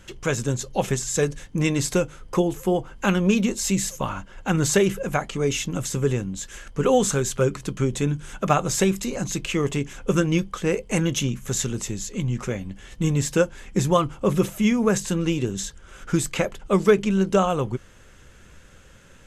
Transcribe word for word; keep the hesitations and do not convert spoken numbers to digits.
President's office said Niinistö called for an immediate ceasefire and the safe evacuation of civilians, but also spoke to Putin about the safety and security of the nuclear energy facilities in Ukraine. Niinistö is one of the few Western leaders who's kept a regular dialogue with